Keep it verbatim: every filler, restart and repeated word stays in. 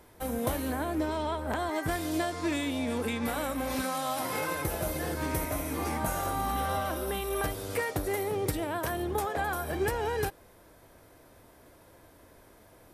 والهنا هذا النبي إمامنا، من مكة جاء المنى.